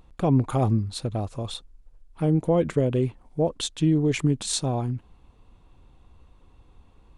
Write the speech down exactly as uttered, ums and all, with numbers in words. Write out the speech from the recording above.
"Come, come," said Athos, "I am quite ready. What do you wish me to sign?"